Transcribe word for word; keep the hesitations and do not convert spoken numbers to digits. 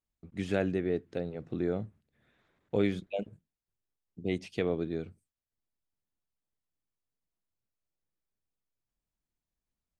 Güzel de bir etten yapılıyor. O yüzden beyti kebabı diyorum.